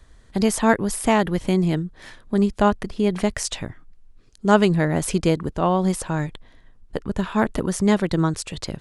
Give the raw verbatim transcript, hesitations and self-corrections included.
and his heart was sad within him when he thought that he had vexed her, loving her as he did with all his heart, but with a heart that was never demonstrative.